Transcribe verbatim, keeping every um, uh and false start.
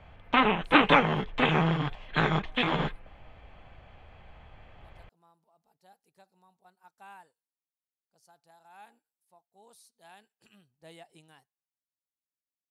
Pada tiga kemampuan akal, kesadaran, fokus, dan daya ingat.